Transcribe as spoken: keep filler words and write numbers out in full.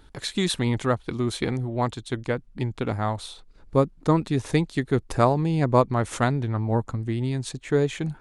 "Excuse me," interrupted Lucien, who wanted to get into the house. "But don't you think you could tell me about my friend in a more convenient situation?"